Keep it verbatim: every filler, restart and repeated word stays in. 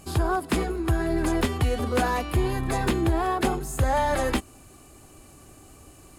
Жовті мальви під блакитним небом серед